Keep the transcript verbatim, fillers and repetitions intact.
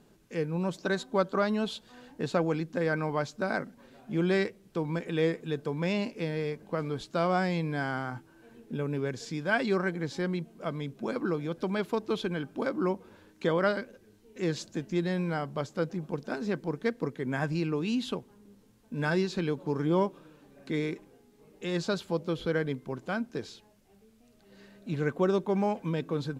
en unos tres, cuatro años esa abuelita ya no va a estar. Yo le tomé, le, le tomé eh, cuando estaba en uh, la universidad, yo regresé a mi, a mi pueblo, yo tomé fotos en el pueblo que ahora este, tienen uh, bastante importancia. ¿Por qué? Porque nadie lo hizo, nadie se le ocurrió que esas fotos eran importantes. Y recuerdo cómo me concentré